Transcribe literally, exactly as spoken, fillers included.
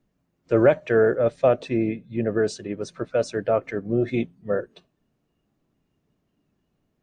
The rector of Fatih University was Professor Doctor Muhit Mert.